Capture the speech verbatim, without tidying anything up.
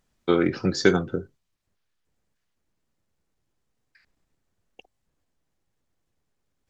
euh, il fonctionne un peu.